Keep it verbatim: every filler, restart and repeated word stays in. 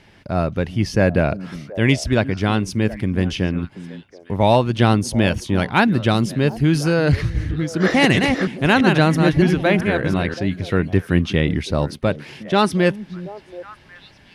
Uh, but he said uh, there needs to be like a John Smith convention with all the John Smiths. And you're like, I'm the John Smith who's a who's a mechanic, and I'm the John Smith who's a banker, and like so you can sort of differentiate yourselves. But John Smith,